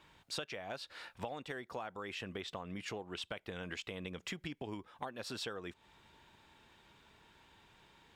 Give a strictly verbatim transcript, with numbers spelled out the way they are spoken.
such as voluntary collaboration based on mutual respect and understanding of two people who aren't necessarily